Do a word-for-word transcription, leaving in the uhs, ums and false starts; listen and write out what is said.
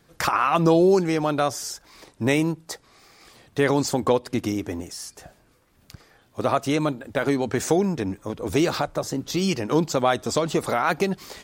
Kanon, wie man das nennt, der uns von Gott gegeben ist. Oder hat jemand darüber befunden? Oder wer hat das entschieden? Und so weiter. Solche Fragen